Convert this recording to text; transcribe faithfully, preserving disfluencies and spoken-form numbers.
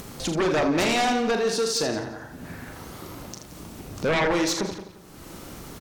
with a man that is a sinner. They're always complaining.